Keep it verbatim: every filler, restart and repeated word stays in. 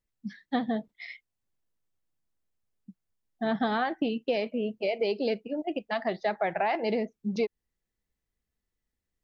हाँ हाँ, ठीक है ठीक है, देख लेती हूँ मैं कितना खर्चा पड़ रहा है मेरे जिम।